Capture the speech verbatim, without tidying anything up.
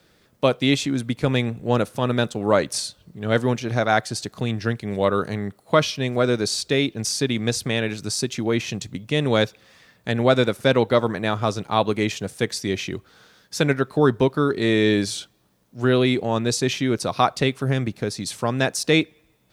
But the issue is becoming one of fundamental rights. You know, everyone should have access to clean drinking water, and questioning whether the state and city mismanaged the situation to begin with, and whether the federal government now has an obligation to fix the issue. Senator Cory Booker is really on this issue. It's a hot take for him because he's from that state.